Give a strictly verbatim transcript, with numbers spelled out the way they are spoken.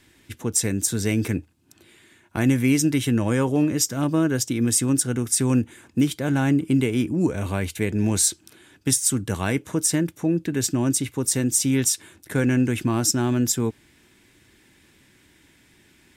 Prozent zu senken. Eine wesentliche Neuerung ist aber, dass die Emissionsreduktion nicht allein in der E U erreicht werden muss. Bis zu drei Prozentpunkte des neunzig Prozent Ziels können durch Maßnahmen zur